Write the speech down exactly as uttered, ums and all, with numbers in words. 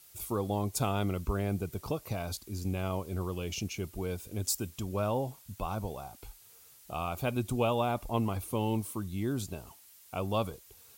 for a long time and a brand that the Cluckcast is now in a relationship with, and it's the Dwell Bible app. Uh, I've had the Dwell app on my phone for years now. I love it.